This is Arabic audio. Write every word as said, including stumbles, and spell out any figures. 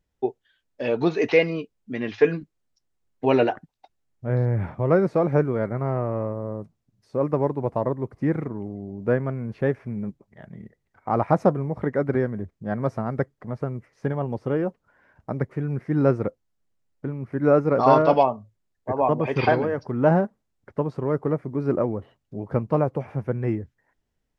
آه، جزء تاني من الفيلم ولا لا؟ إيه والله ده سؤال حلو يعني. انا السؤال ده برضو بتعرض له كتير، ودايما شايف ان يعني على حسب المخرج قادر يعمل ايه. يعني مثلا عندك مثلا في السينما المصرية عندك فيلم الفيل الازرق. فيلم الفيل الازرق اه ده طبعا. طبعا اقتبس وحيد الرواية حامد. كلها، اقتبس الرواية كلها في الجزء الاول، وكان طالع تحفة فنية.